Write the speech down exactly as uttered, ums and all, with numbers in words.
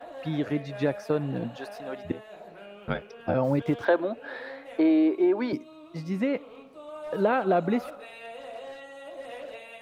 puis Reggie Jackson, Justin Holiday, ouais. euh, ont été très bons. Et, et oui, je disais, là, la blessure